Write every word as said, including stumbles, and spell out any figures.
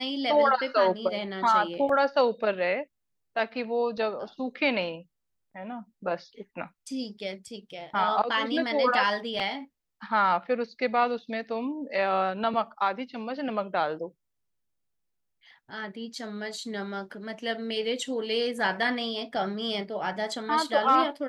नई लेवल थोड़ा पे सा पानी ऊपर, रहना हाँ चाहिए। थोड़ा सा ऊपर रहे, ताकि वो जब सूखे नहीं, है ना, बस इतना। ठीक है ठीक है, हाँ, अ, और पानी उसमें मैंने थोड़ा, डाल दिया है। हाँ फिर उसके बाद उसमें तुम अ, नमक, आधी चम्मच नमक डाल दो। आधी चम्मच नमक मतलब मेरे छोले ज्यादा नहीं है, कम ही है, तो आधा हाँ चम्मच तो डालूं आ, या